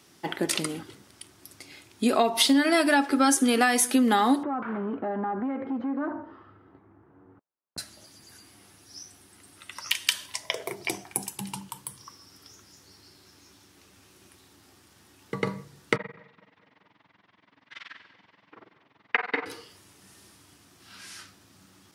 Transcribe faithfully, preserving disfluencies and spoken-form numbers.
Add करते हैं। ये ऑप्शनल है, अगर आपके पास वनीला आइसक्रीम ना हो तो आप नहीं ना भी ऐड कीजिएगा।